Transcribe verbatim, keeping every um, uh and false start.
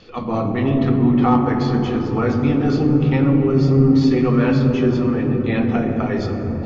about many taboo topics such as lesbianism, cannibalism, sadomasochism, and anti-theism.